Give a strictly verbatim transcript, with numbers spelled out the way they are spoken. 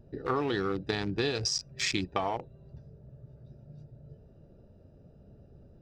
earlier than this, she thought.